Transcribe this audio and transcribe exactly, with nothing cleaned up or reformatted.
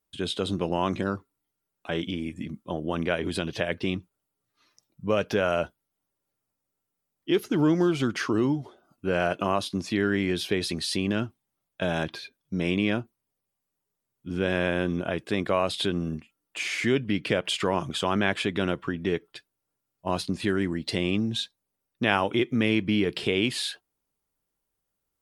just doesn't belong here, that is the uh, one guy who's on a tag team. But uh, if the rumors are true that Austin Theory is facing Cena at Mania, then I think Austin should be kept strong. So I'm actually going to predict Austin Theory retains. Now, it may be a case